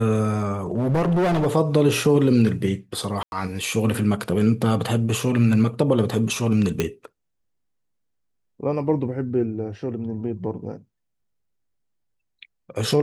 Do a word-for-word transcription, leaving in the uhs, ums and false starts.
أه وبرضو انا بفضل الشغل من البيت بصراحة عن الشغل في المكتب. انت بتحب الشغل من المكتب ولا بتحب الشغل من البيت؟ لا، انا برضو بحب الشغل من البيت برضو يعني. الشغل